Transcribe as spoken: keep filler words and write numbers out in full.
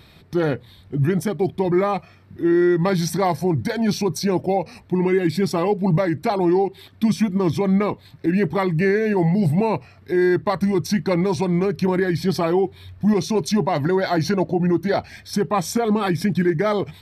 vingt-sept octobre là, euh, magistrat font dernier sorti encore pour le mariage haïtien ça pour le bail talon yo tout de suite dans zone nan et bien pral gagner un mouvement euh, patriotique dans zone nan qui mariage haïtien ça pour sortir pas vle haïtien dans communauté c'est pas seulement haïtien qui légal